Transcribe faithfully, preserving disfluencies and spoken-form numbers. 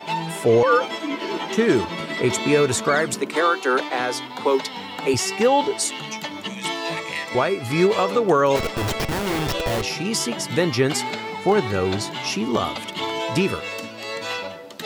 four, two. H B O describes the character as, quote, a skilled white view of the world as she seeks vengeance for those she loved. Deaver.